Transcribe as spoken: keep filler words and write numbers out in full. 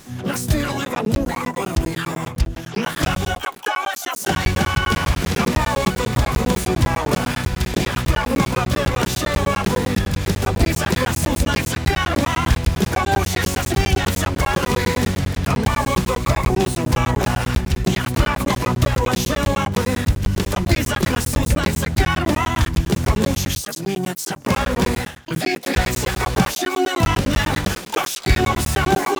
Настирливо муха лиха, нахабно топталася зайда, давала до кого сумала, як правно бродила шелаби, тобі за красу знається карма, кому ще зміняться барви, та мало до кого сумала, як правно бродила шелаби, тобі за красу знається карма, помучишся, зміняться барви. Вітряйся, побачив неладне, тож кинувся муху